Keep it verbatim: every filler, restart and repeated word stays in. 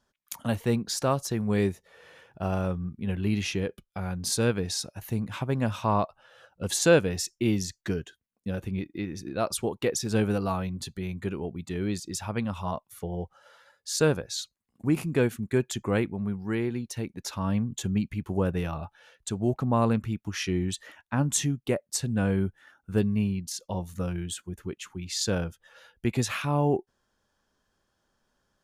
And I think starting with, um, you know, leadership and service, I think having a heart of service is good. You know, I think it is, that's what gets us over the line to being good at what we do is, is having a heart for service. We can go from good to great when we really take the time to meet people where they are, to walk a mile in people's shoes, and to get to know the needs of those with which we serve. Because how